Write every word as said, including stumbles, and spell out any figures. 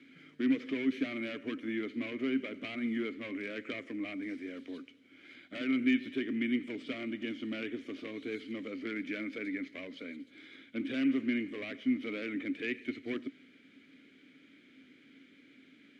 We must close Shannon Airport to the U S military by banning U S military aircraft from landing at the airport. Ireland needs to take a meaningful stand against America's facilitation of Israeli genocide against Palestine. In terms of meaningful actions that Ireland can take to support the